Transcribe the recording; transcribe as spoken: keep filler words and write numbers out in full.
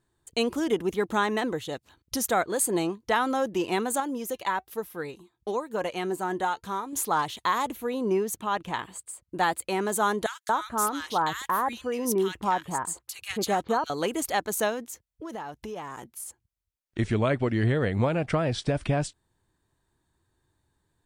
Included with your Prime membership. To start listening, download the Amazon Music app for free or go to amazon.com slash ad-free news podcasts. That's amazon.com slash ad-free news podcasts to catch up on the latest episodes without the ads. If you like what you're hearing, why not try a StephCast?